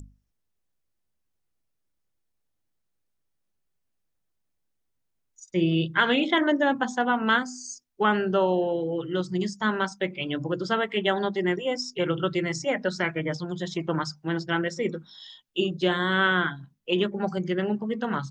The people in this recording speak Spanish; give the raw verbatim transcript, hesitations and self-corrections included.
Sí, a mí realmente me pasaba más cuando los niños estaban más pequeños, porque tú sabes que ya uno tiene diez y el otro tiene siete, o sea que ya son muchachitos más o menos grandecitos y ya ellos como que entienden un poquito más.